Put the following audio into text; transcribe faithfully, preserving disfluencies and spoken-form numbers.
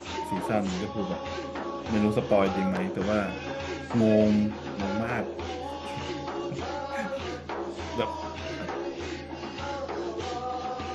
ซีซั่นก็คือแบบไม่รู้สปอยจริงไหมแต่ว่างงงงมากแบบ